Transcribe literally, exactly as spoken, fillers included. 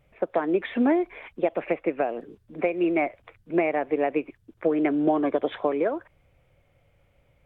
Θα το ανοίξουμε για το φεστιβάλ. Δεν είναι μέρα δηλαδή που είναι μόνο για το σχολείο.